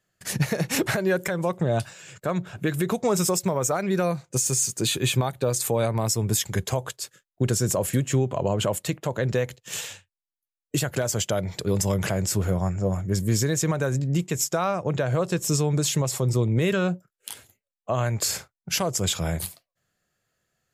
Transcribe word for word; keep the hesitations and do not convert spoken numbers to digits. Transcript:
Man, die hat keinen Bock mehr. Komm, wir, wir gucken uns jetzt erstmal was an wieder. Das ist, ich, ich mag das vorher mal so ein bisschen getockt. Gut, das ist jetzt auf YouTube, aber habe ich auf TikTok entdeckt. Ich erkläre es euch dann unseren kleinen Zuhörern. So, wir, wir sind jetzt jemand, der liegt jetzt da und der hört jetzt so ein bisschen was von so einem Mädel und schaut's euch rein.